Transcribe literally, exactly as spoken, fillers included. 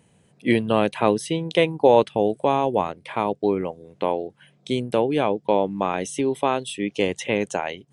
原來頭先經過土瓜灣靠背龍道見到有個賣燒番薯嘅車仔